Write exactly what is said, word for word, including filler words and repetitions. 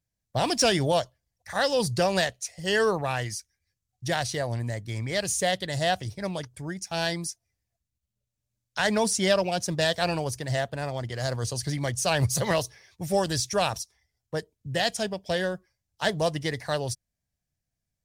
I'm going to tell you what, Carlos Dunlap terrorized Josh Allen in that game. He had a sack and a half. He hit him like three times. I know Seattle wants him back. I don't know what's going to happen. I don't want to get ahead of ourselves because he might sign with somewhere else before this drops. But that type of player, I'd love to get a Carlos